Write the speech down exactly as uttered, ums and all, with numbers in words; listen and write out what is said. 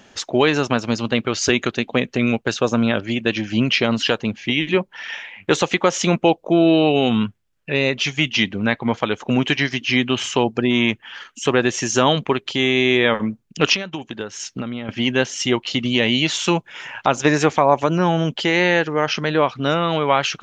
as coisas, mas ao mesmo tempo eu sei que eu tenho, tenho pessoas na minha vida de vinte anos que já têm filho. Eu só fico assim um pouco é, dividido, né? Como eu falei, eu fico muito dividido sobre, sobre a decisão, porque eu tinha dúvidas na minha vida se eu queria isso. Às vezes eu falava, não, não quero, eu acho melhor não, eu acho que